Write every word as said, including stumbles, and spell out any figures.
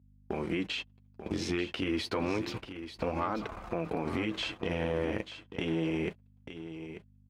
convite, dizer que estou muito honrado com o convite é, e, e